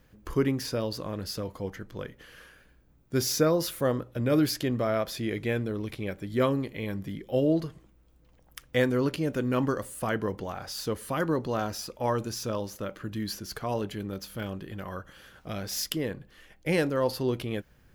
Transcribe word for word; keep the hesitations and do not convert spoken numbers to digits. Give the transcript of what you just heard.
putting cells on a cell culture plate. The cells from another skin biopsy, again, they're looking at the young and the old, and they're looking at the number of fibroblasts. So fibroblasts are the cells that produce this collagen that's found in our uh, skin. And they're also looking at